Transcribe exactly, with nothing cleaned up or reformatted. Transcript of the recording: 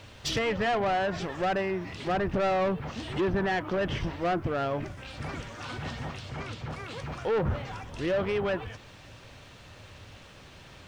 Stage that was running, running throw, using that glitch run throw. Ooh, Ryogi with